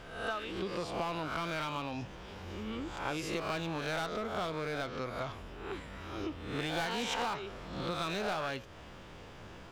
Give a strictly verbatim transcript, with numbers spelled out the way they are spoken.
Tuto s pánom kameramanom. A vy ste pani moderátorka alebo redaktorka? Brigádnička? To tam nedávajte.